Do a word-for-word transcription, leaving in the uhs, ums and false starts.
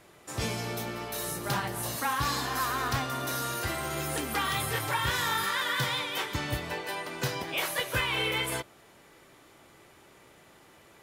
Surprise, surprise. Surprise, surprise. It's the greatest.